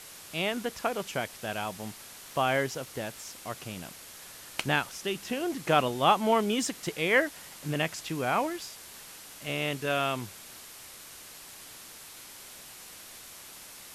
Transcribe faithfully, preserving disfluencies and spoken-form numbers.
and the title track to that album, Fires of Death's Arcanum. Now, stay tuned. Got a lot more music to air in the next two hours. And, um...